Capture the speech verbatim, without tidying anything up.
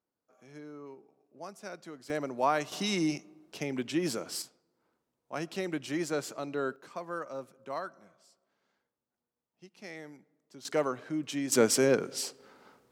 who once had to examine why he came to Jesus, why he came to Jesus under cover of darkness. He came to discover who Jesus is.